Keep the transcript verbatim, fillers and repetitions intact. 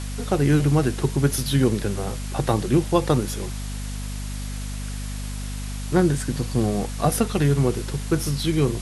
だから夜まで特別授業みたいなパターンと両方あったんですよ。なんですけど、その朝から夜まで特別授業の